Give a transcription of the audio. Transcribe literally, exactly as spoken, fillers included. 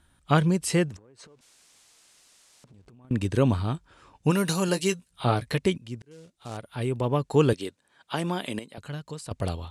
ᱟᱨ ᱢᱤᱫᱥᱮᱫ ᱧᱩᱛᱩᱢᱟᱱ ᱜᱤᱫᱽᱨᱟᱹ ᱢᱟᱦᱟ, ᱩᱱᱩᱰᱷᱟᱹᱣ ᱞᱟᱹᱜᱤᱫ ᱟᱨ ᱠᱟᱹᱴᱤᱡ ᱜᱤᱫᱽᱨᱟᱹ ᱟᱨ ᱟᱭᱳ ᱵᱟᱵᱟ ᱠᱚ ᱞᱟᱹᱜᱤᱫ ᱟᱭᱢᱟ ᱮᱱᱮᱡ ᱟᱠᱷᱲᱟ ᱠᱚ ᱥᱟᱯᱲᱟᱣᱟ ᱾